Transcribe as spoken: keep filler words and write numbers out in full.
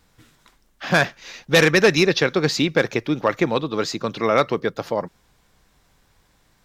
Eh, verrebbe da dire certo che sì, perché tu in qualche modo dovresti controllare la tua piattaforma.